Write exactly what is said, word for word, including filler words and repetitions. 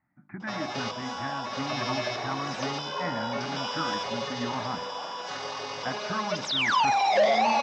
Today's message has been both challenging and an encouragement to your height. At Kerwinsville